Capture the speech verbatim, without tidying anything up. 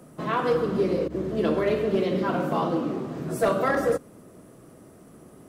how they can get it, you know, where they can get in, how to follow you. So first,